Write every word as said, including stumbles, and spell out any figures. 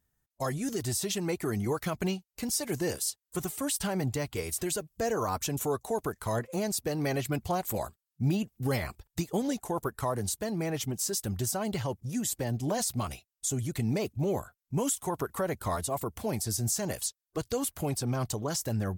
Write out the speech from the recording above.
Are you the decision maker in your company? Consider this. For the first time in decades, there's a better option for a corporate card and spend management platform. Meet Ramp, the only corporate card and spend management system designed to help you spend less money so you can make more. Most corporate credit cards offer points as incentives, but those points amount to less than their